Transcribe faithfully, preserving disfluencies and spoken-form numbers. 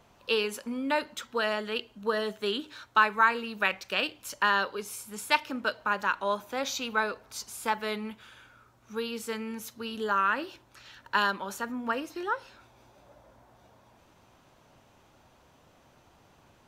is Noteworthy Worthy by Riley Redgate. Uh, it was the second book by that author. She wrote Seven Reasons We Lie, um, or Seven Ways We Lie.